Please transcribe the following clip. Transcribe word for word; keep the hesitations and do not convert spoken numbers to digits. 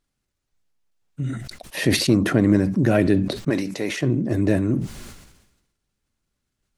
fifteen, twenty minute guided meditation, and then